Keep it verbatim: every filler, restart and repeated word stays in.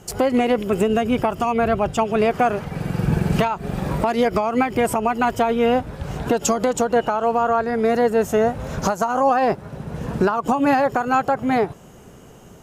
इस पर मेरी ज़िंदगी करता हूँ मेरे बच्चों को लेकर क्या। और ये गवर्नमेंट ये समझना चाहिए कि छोटे छोटे कारोबार वाले मेरे जैसे हज़ारों है, लाखों में है कर्नाटक में।